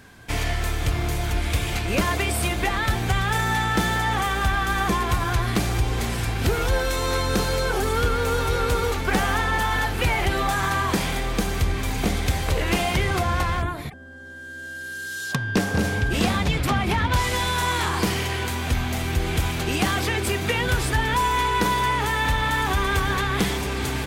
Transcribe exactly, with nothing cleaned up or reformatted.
Я без тебя одна. У-у-у, проверила, верила. Я не твоя война, я же тебе нужна.